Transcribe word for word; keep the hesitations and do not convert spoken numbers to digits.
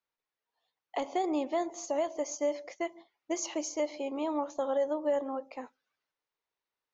A-t-an iban tesεiḍ taseft d asḥissaf imi ur teɣriḍ ugar n wakka.